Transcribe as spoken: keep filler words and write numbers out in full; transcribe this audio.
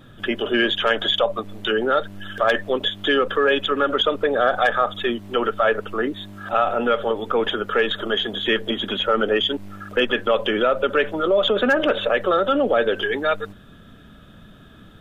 people who is trying to stop them from doing that. If I want to do a parade to remember something, I, I have to notify the police, uh, and therefore it will go to the Parades Commission to see if it needs a determination. They did not do that. They're breaking the law, so it's an endless cycle, and I don't know why they're doing that.